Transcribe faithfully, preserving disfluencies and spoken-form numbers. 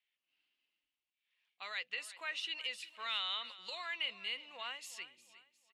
All right, this question is from Lauren in N Y C.